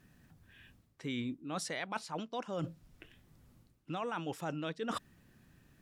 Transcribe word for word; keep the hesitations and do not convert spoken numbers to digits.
thì nó sẽ bắt sóng tốt hơn. Nó là một phần thôi chứ nó